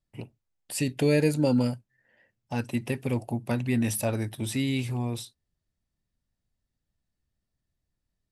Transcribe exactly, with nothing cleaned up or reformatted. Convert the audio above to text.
Si tú eres mamá, a ti te preocupa el bienestar de tus hijos.